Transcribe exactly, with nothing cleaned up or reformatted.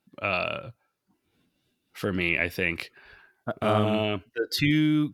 uh, for me, I think. Um, uh, the two